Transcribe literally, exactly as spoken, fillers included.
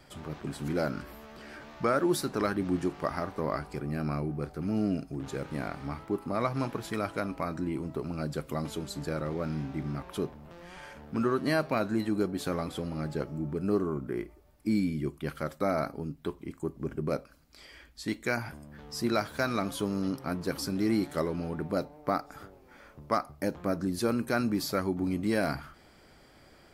empat puluh sembilan. Baru setelah dibujuk Pak Harto akhirnya mau bertemu, ujarnya. Mahfud malah mempersilahkan Fadli untuk mengajak langsung sejarawan dimaksud. Menurutnya Fadli juga bisa langsung mengajak Gubernur D I Yogyakarta untuk ikut berdebat. Sikah silahkan langsung ajak sendiri kalau mau debat, Pak. Pak Ed Fadlizon kan bisa hubungi dia.